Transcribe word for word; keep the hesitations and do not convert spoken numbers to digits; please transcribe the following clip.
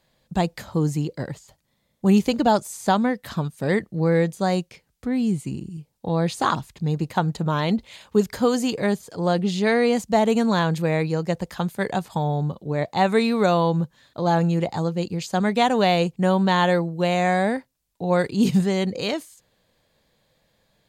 by Cozy Earth. When you think about summer comfort, words like breezy or soft maybe come to mind. With Cozy Earth's luxurious bedding and loungewear, you'll get the comfort of home wherever you roam, allowing you to elevate your summer getaway no matter where or even if